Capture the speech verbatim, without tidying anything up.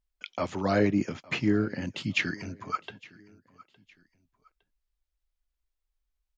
a variety of peer and teacher input.